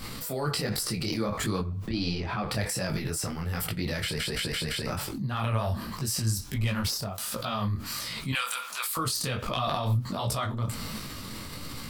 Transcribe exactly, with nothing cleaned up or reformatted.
Four tips to get you up to a B. How tech savvy does someone have to be to actually stuff? Not at all. This is beginner stuff. Um, you know, the, the first tip, uh, I'll I'll talk about